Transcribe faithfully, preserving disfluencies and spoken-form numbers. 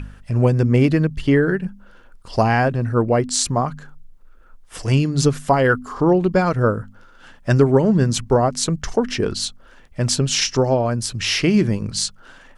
And when the maiden appeared, clad in her white smock, flames of fire curled about her, and the Romans brought some torches and some straw and some shavings,